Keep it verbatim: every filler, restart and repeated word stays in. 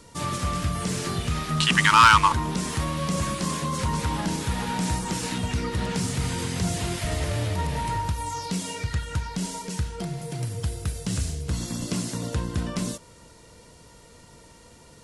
Keeping an eye on them.